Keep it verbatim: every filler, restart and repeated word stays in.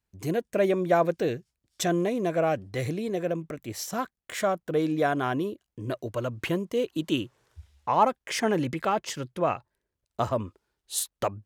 दिनत्रयं यावत् चेन्नैनगरात् देहलीनगरं प्रति साक्षात् रैल्यानानि न उपलभ्यन्ते इति आरक्षणलिपिकात् श्रुत्वा अहं स्तब्धः।